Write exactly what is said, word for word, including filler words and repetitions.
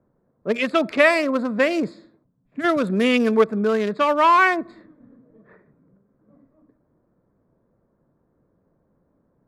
Like, it's okay, it was a vase. Sure, it was Ming and worth a million. It's all right.